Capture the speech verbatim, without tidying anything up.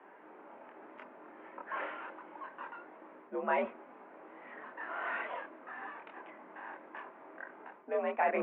รู้ไหมเรื่องนี้กลายเป็น